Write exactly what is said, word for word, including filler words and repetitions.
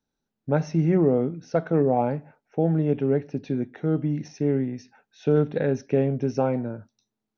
Masahiro Sakurai, formerly a director to the Kirby series, served as game designer.